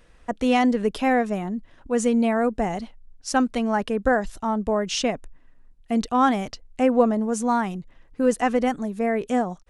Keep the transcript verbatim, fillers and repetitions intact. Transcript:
At the end of the caravan was a narrow bed, something like a berth on board ship, and on it a woman was lying, who was evidently very ill.